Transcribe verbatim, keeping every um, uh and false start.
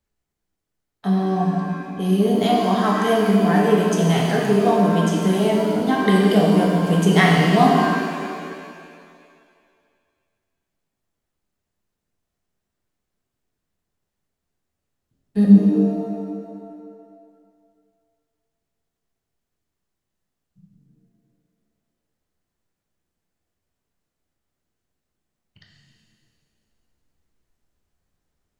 Ờ, thế em có học thêm cái khóa gì về chỉnh ảnh các thứ không? Bởi vì chị thấy em cũng nhắc đến kiểu việc phải chỉnh ảnh đúng không? Ừ.